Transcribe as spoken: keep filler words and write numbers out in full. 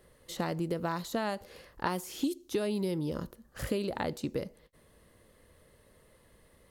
شدید وحشت از هیچ جایی نمیاد. خیلی عجیبه.